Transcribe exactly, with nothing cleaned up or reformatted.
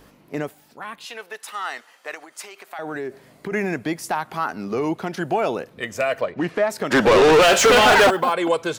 in a fraction of the time that it would take if I were to put it in a big stock pot and low country boil it. Exactly. We fast country boil it. Well, let's remind everybody what this